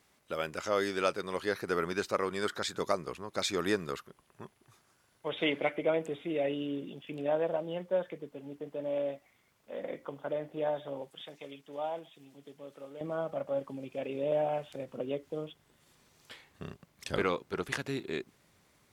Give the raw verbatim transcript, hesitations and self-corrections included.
La ventaja hoy de la tecnología es que te permite estar reunidos casi tocando, ¿no? Casi oliendo, ¿no? Pues sí, prácticamente sí. Hay infinidad de herramientas que te permiten tener eh, conferencias o presencia virtual sin ningún tipo de problema para poder comunicar ideas, eh, proyectos. Claro. Pero, pero fíjate, eh,